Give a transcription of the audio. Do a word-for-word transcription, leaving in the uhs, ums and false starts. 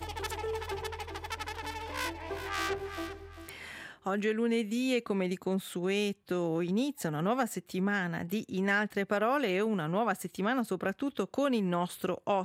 Oggi è lunedì e come di consueto inizia una nuova settimana di In Altre Parole e una nuova settimana soprattutto con il nostro ospite.